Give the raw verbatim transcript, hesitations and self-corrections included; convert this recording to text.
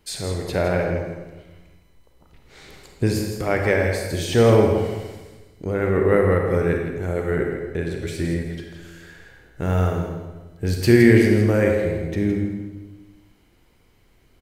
So tired. This podcast, the show, whatever, wherever I put it, however it is perceived, um, is two years in the making. Two